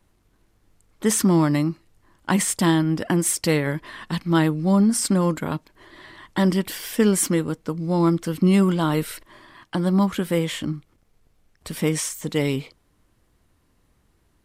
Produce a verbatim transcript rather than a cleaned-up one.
This morning I stand and stare at my one snowdrop, and it fills me with the warmth of new life and the motivation to face the day.